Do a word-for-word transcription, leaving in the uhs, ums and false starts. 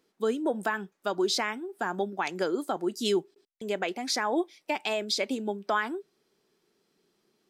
với môn văn vào buổi sáng và môn ngoại ngữ vào buổi chiều. Ngày bảy tháng sáu, các em sẽ thi môn toán.